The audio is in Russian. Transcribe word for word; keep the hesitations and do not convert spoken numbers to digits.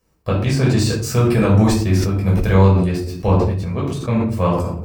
Подписывайтесь, ссылки на Boosty и ссылки на Patreon есть под этим выпуском. Welcome.